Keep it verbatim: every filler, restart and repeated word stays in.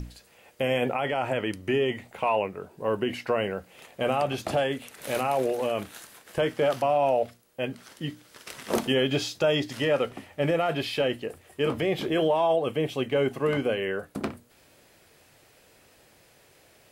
And I gotta have a big colander or a big strainer, and I'll just take and I will um, take that ball, and you, yeah, it just stays together, and then I just shake it. It eventually, it'll all eventually go through there.